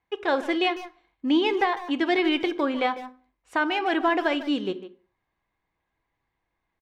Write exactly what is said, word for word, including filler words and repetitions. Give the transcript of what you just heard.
കൗസല്യ, നീ എന്താ ഇതുവരെ വീട്ടിൽ പോയില്ല? സമയം ഒരുപാട് വൈകിയില്ലേ?